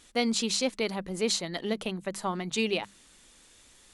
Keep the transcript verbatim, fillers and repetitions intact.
Then she shifted her position, looking for Tom and Julia.